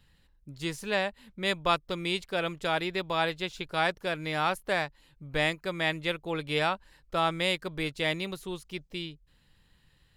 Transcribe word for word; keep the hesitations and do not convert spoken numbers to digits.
जिसलै में बदतमीज कर्मचारी दे बारे च शिकायत करने आस्तै बैंक मैनेजर कोल गेआ तां में इक बेचैनी मसूस कीती।